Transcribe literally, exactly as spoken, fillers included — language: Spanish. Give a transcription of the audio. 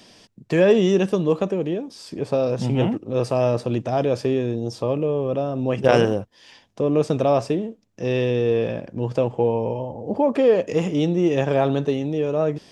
Te voy a dividir esto en dos categorías, o sea, single, Ujú. o sea, solitario, así, en solo, ¿verdad? Modo Ya, ya, historia. ya. Todo lo centrado así. Eh, me gusta un juego, un juego que es indie, es realmente indie, ¿verdad?